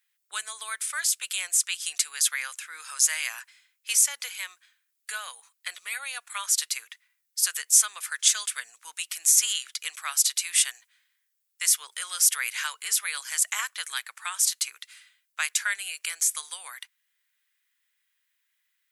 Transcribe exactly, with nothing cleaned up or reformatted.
When the Lord first began speaking to Israel through Hosea, he said to him, "Go and marry a prostitute, so that some of her children will be conceived in prostitution." This will illustrate how Israel has acted like a prostitute by turning against the Lord.